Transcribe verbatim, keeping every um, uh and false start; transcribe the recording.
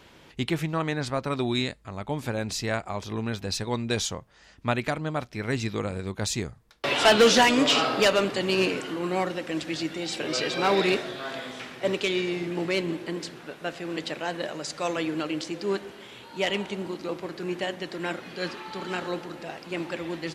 i que finalment es va traduir en la conferència als alumnes de segon d'ESO. Mari Carme Martí, regidora d'Educació. Fa dos anys ja vam tenir l'honor que ens visités Francesc Mauri. En aquell moment ens va fer una xerrada a l'escola i una a l'institut i ara hem tingut l'oportunitat de tornar-lo a portar i hem cregut des